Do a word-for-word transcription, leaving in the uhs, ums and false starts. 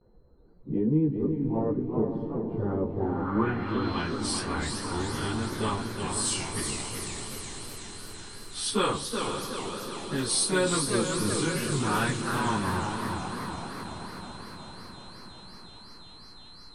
You need the particles to travel with the light cycle and the darkness shape. So, instead of the position icon